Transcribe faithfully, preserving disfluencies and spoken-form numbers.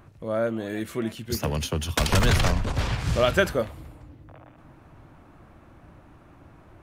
Ouais, mais il faut l'équiper. Ça one shot jamais ça. Dans la tête quoi.